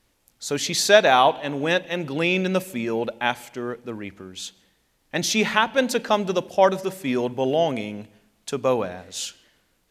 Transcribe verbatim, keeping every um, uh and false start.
So she set out and went and gleaned in the field after the reapers. And she happened to come to the part of the field belonging to Boaz.